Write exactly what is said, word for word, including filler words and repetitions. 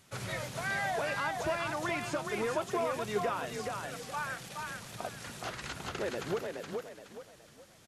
Wait, I'm trying to read something here. What's wrong with you guys? Wait a minute, wait a minute, wait a minute.